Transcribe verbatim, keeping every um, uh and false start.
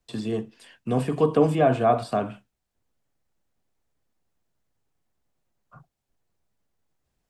dizer, não ficou tão viajado, sabe?